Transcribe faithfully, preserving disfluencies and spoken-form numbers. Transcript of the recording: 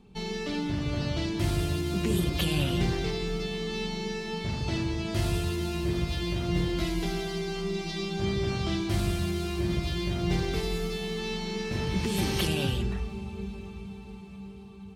Be game.